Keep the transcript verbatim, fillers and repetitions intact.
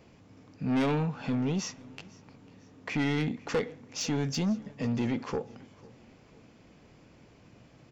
Neil Humphreys, Kwek Siew Jin, and David Kwo.